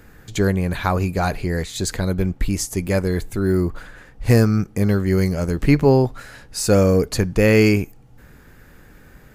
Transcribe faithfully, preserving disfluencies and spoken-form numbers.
journey and how he got here. It's just kind of been pieced together through him interviewing other people. So today